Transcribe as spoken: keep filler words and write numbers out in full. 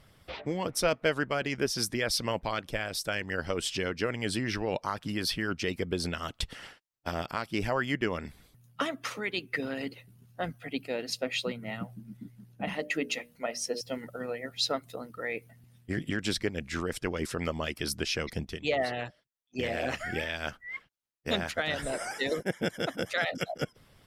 What's up, everybody? This is the S M L Podcast. I am your host, Joe. Joining as usual, Aki is here. Jacob is not. Uh, Aki, how are you doing? I'm pretty good. I'm pretty good, especially now. I had to eject my system earlier, so I'm feeling great. You're, you're just going to drift away from the mic as the show continues. Yeah. Yeah. Yeah. yeah. I'm trying not to. I'm trying not to.